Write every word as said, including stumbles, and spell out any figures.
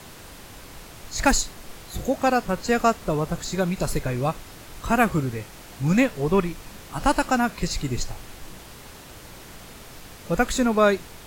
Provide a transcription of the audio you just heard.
しかし、そこから立ち上がった私が見た世界は、カラフルで胸躍り、温かな景色でした。私の場合、